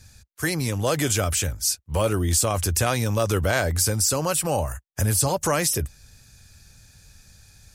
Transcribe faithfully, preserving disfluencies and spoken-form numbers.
premium luggage options, buttery soft Italian leather bags, and so much more. And it's all priced at